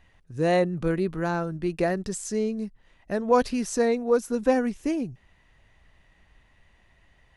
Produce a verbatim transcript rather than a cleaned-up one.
Then Birdie Brown began to sing, and what he sang was the very thing.